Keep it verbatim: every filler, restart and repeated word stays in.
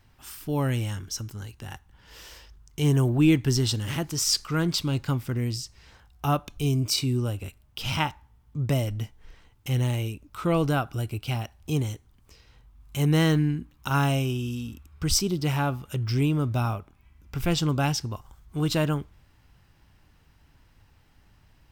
four a.m., something like that, in a weird position. I had to scrunch my comforters up into like a cat bed, and I curled up like a cat in it. And then I proceeded to have a dream about professional basketball, which I don't